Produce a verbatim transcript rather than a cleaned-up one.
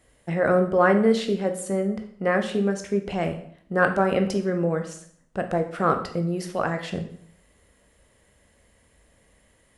By her own blindness she had sinned, now she must repay, not by empty remorse, but by prompt and useful action.